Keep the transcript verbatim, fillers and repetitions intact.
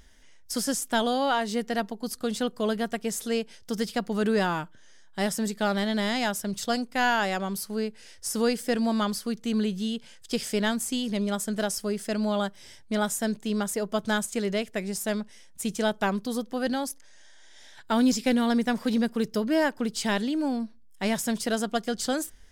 co se stalo a že teda pokud skončil kolega, tak jestli to teďka povedu já. A já jsem říkala, ne, ne, ne, já jsem členka a já mám svůj, svoji firmu, mám svůj tým lidí v těch financích, neměla jsem teda svoji firmu, ale měla jsem tým asi o patnácti lidech, takže jsem cítila tam tu zodpovědnost. A oni říkají, no ale my tam chodíme kvůli tobě a kvůli Charliemu. A já jsem včera zaplatil členství.